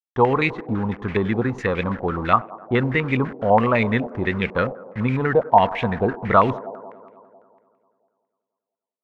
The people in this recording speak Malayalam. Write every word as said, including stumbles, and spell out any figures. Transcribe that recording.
സ്റ്റോറേജ് യൂണിറ്റ് ഡെലിവറി സേവനം പോലുള്ള എന്തെങ്കിലും ഓൺലൈനിൽ തിരഞ്ഞിട്ട് നിങ്ങളുടെ ഓപ്ഷനുകൾ ബ്രൗസ്